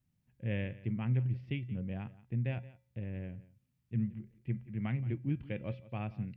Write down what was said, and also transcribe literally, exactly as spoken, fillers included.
Øh, det mangler at blive set noget mere. Den der, øh, det, det mangler at blive udbredt også bare sådan